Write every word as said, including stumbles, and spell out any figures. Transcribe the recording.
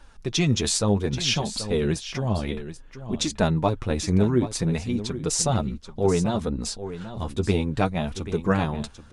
The ginger sold in the shops here is dried, which is done by placing the roots in the heat of the sun or in ovens after being dug out of the ground.